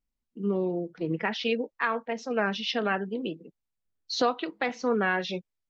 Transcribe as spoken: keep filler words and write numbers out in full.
no Crime e Castigo, há um personagem chamado Dimitri. Só que o personagem